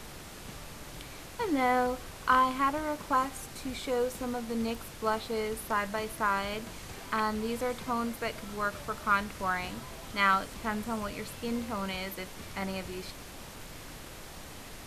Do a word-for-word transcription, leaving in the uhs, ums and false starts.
Hello, I had a request to show some of the N Y X blushes side by side, and these are tones that could work for contouring. Now, it depends on what your skin tone is, if any of these